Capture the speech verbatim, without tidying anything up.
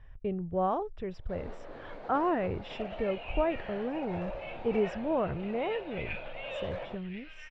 In Walter's place I should go quite alone. It is more manly," said Jonas.